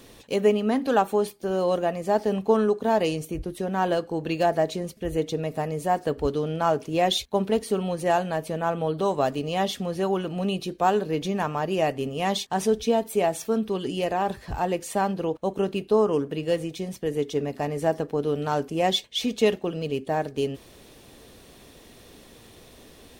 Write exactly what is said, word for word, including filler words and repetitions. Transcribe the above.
Evenimentul a fost organizat în conlucrare instituțională cu Brigada cincisprezece Mecanizată Podul Înalt Iași, Complexul Muzeal Național Moldova din Iași, Muzeul Municipal Regina Maria din Iași, Asociația Sfântul Ierarh Alexandru, ocrotitorul Brigăzii cincisprezece Mecanizată Podul Înalt Iași și Cercul Militar din